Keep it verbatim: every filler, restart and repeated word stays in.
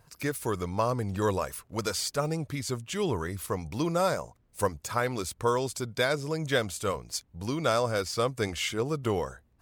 Gift for the mom in your life with a stunning piece of jewelry from Blue Nile. From timeless pearls to dazzling gemstones, Blue Nile has something she'll adore.